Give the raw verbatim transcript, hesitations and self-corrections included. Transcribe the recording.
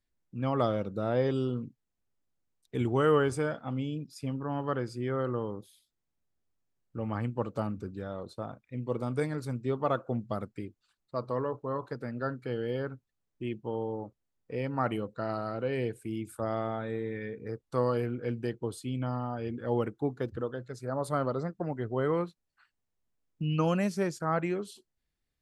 No, la verdad, el, el juego ese a mí siempre me ha parecido de los, lo más importante ya, o sea, importante en el sentido para compartir. O sea, todos los juegos que tengan que ver, tipo eh, Mario Kart, eh, FIFA, eh, esto, el, el de cocina, el Overcooked, creo que es que se llama, o sea, me parecen como que juegos no necesarios